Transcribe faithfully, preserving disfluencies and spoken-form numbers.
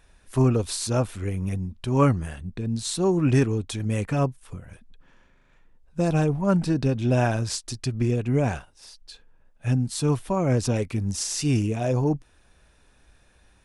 full of suffering and torment, and so little to make up for it, that I wanted at last to be at rest, and so far as I can see, I hope